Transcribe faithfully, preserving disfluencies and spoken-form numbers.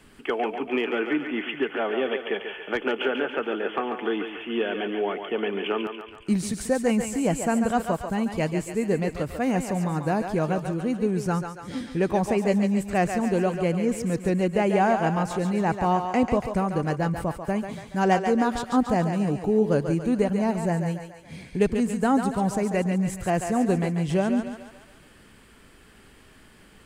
qui auront le goût de venir relever le défi de travailler avec, avec notre jeunesse adolescente là, ici à Maniwaki, à Manijeune. Il succède ainsi à Sandra Fortin qui a décidé de mettre fin à son mandat qui aura duré deux ans. Le conseil d'administration de l'organisme tenait d'ailleurs à mentionner l'apport important de Mme Fortin dans la démarche entamée au cours des deux dernières années. Le président du conseil d'administration de Manijeune,